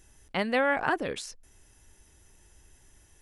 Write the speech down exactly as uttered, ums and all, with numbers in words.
And there are others.